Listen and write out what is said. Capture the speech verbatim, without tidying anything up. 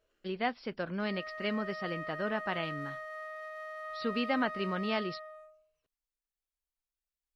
La realidad se tornó en extremo desalentadora para Emma. Su vida matrimonial y su